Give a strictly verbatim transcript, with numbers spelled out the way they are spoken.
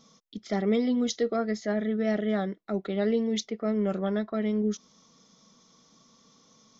Hitzarmen linguistikoak ezarri beharrean, aukera linguistikoak norbanakoaren gustuko egoera berezia du.